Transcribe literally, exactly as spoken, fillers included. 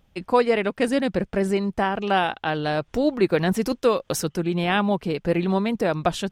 cogliere l'occasione per presentarla al pubblico. Innanzitutto sottolineiamo che per il momento è ambasciatore